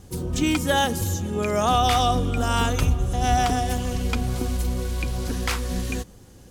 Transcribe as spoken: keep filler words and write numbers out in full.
Jesus, you are all I have.